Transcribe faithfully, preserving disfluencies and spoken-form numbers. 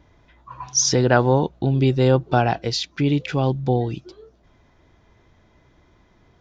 Se grabó un video para "Spiritual Void".